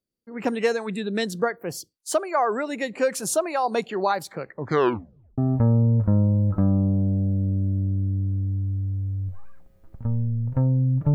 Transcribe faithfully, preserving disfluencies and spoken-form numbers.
We come together and we do the men's breakfast. Some of y'all are really good cooks, and some of y'all make your wives cook. Okay.